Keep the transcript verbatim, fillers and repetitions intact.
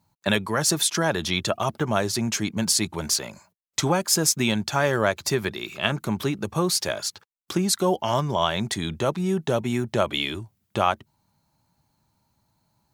an aggressive strategy to optimizing treatment sequencing. To access the entire activity and complete the post-test, please go online to w w w dot